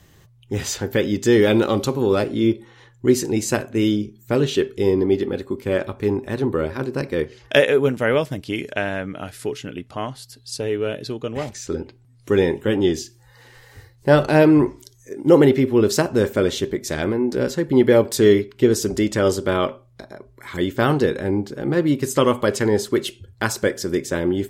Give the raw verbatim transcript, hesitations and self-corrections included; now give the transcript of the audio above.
Yes, I bet you do. And on top of all that, you recently sat the fellowship in immediate medical care up in Edinburgh. How did that go? It went very well, thank you. Um, I fortunately passed, so uh, it's all gone well. Excellent. Brilliant. Great news. Now, um, not many people have sat the fellowship exam, and I was hoping you'd be able to give us some details about uh, how you found it. And uh, maybe you could start off by telling us which aspects of the exam you